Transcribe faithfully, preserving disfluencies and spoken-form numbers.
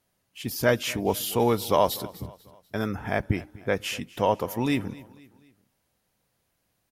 She said she was so exhausted and unhappy that she thought of leaving.